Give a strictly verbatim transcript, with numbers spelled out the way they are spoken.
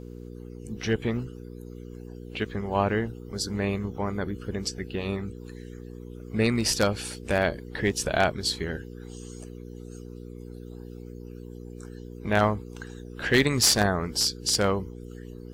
dripping, dripping water was the main one that we put into the game. Mainly stuff that creates the atmosphere. Now, creating sounds. So